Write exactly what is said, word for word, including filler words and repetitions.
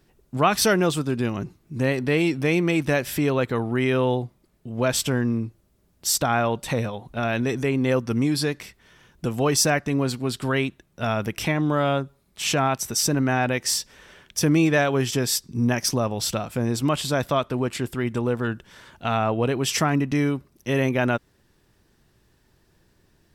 Rockstar knows what they're doing. They they they made that feel like a real Western style tale, uh, and they, they nailed the music. The voice acting was was great. Uh, the camera shots, the cinematics. To me, that was just next level stuff. And as much as I thought The Witcher three delivered uh, what it was trying to do, it ain't got nothing.